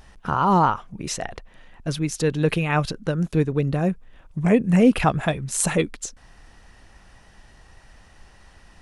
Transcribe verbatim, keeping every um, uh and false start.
Ah, we said, as we stood looking out at them through the window. Won't they come home soaked?